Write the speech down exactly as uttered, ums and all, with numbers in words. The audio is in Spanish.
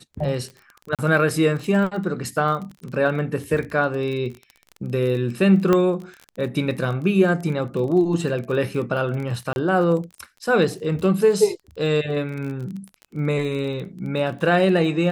Es una zona residencial, pero que está realmente cerca de, del centro, eh, tiene tranvía, tiene autobús, el, el colegio para los niños está al lado, ¿sabes? Entonces, Sí. eh, me, me atrae la idea